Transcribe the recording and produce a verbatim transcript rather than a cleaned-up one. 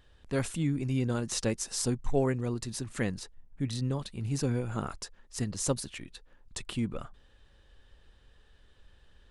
There are few in the United States so poor in relatives and friends who did not, in his or her heart, send a substitute to Cuba.